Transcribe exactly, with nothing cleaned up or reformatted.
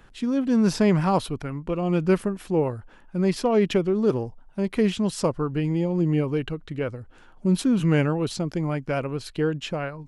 She lived in the same house with him, but on a different floor, and they saw each other little, an occasional supper being the only meal they took together, when Sue's manner was something like that of a scared child.